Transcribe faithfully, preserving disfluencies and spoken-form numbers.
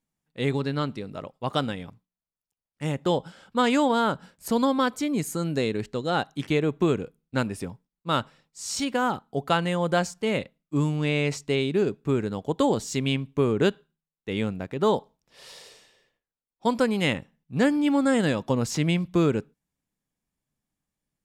英語でなんて言うんだろう、わかんないよ。えーとまあ要はその町に住んでいる人が行けるプールなんですよ。まあ市がお金を出して運営しているプールのことを市民プールって言うんだけど、本当にね何にもないのよこの市民プール。